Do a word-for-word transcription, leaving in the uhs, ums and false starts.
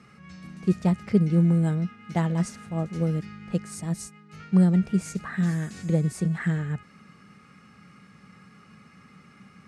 ที่จัดขึ้นอยู่เมือง Dallas-Fort Worth Texas เมื่อวันที่สิบห้าเดือนสิงหาคม